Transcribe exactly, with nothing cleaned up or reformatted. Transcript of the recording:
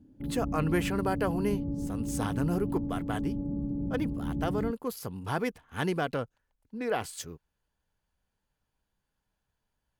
उच्च अन्वेषणबाट हुने संसाधनहरूको बर्बादी अनि वातावरणको सम्भावित हानिबाट निराश छु।